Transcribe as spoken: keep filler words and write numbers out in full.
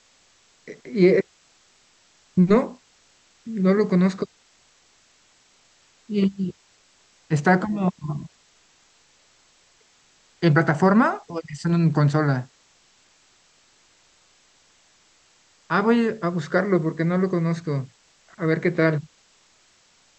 Y eh, no, no lo conozco. Y está como en plataforma o está en consola. Ah, voy a buscarlo porque no lo conozco. A ver qué tal.